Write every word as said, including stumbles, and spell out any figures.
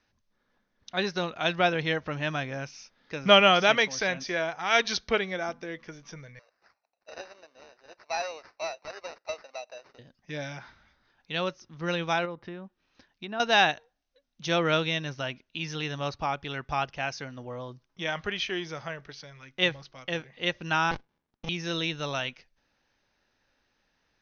I just don't. I'd rather hear it from him, I guess. No, no, that makes sense. sense. Yeah, I'm just putting it out there because it's in the news. It is in the news. It's viral as fuck. Everybody's talking about that. Yeah. yeah. You know what's really viral too? You know that Joe Rogan is like easily the most popular podcaster in the world. Yeah, I'm pretty sure he's one hundred percent like if, the most popular. If if not, easily the like